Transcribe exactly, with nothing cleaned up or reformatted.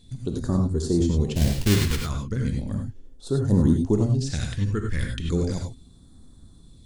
After the conversation which I had heard about Barrymore, Sir Henry put on his hat and prepared to go out.